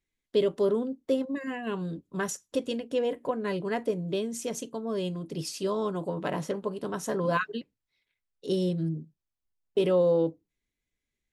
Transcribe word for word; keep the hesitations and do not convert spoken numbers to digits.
pero por un tema mm, más que tiene que ver con alguna tendencia así como de nutrición o como para ser un poquito más saludable. em, pero